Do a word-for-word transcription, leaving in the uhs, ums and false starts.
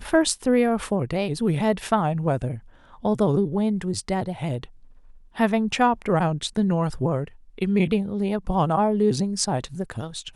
First three or four days we had fine weather, although the wind was dead ahead. Having chopped round to the northward, immediately upon our losing sight of the coast,